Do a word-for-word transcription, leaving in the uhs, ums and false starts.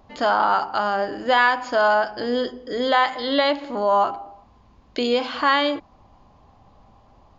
uh, uh, that uh, left behind